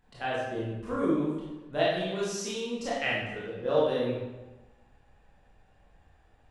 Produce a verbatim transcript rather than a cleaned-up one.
It has been proved that he was seen to enter the building.